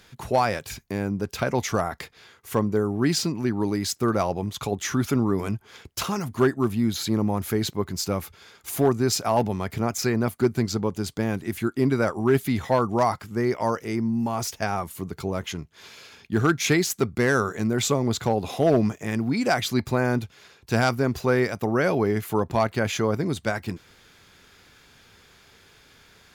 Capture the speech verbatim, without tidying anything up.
Quiet and the title track from their recently released third album. It's called Truth and Ruin. Ton of great reviews, seeing them on Facebook and stuff for this album. I cannot say enough good things about this band. If you're into that riffy hard rock, they are a must-have for the collection. You heard Chase the Bear, and their song was called Home, and we'd actually planned to have them play at the Railway for a podcast show. I think it was back in